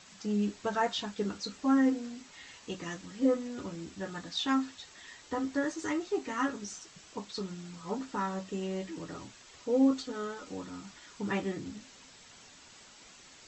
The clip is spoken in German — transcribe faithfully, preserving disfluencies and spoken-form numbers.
die Bereitschaft, jemand zu folgen, egal wohin, und wenn man das schafft, dann, dann ist es eigentlich egal, ob es um einen Raumfahrer geht oder um Boote oder um einen